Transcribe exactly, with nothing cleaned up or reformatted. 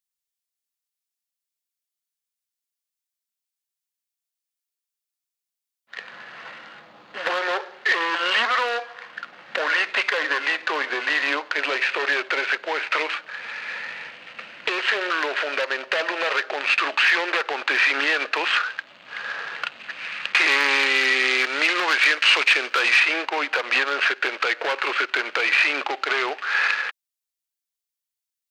Bueno, el libro Política y Delito y Delirio, que es la historia de tres secuestros, es en lo fundamental una reconstrucción de acontecimientos que en mil novecientos ochenta y cinco y también en setenta y cuatro, setenta y cinco creo,